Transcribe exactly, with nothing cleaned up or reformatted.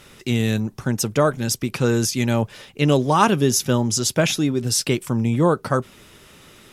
in Prince of Darkness because, you know, in a lot of his films, especially with Escape from New York, Carpenter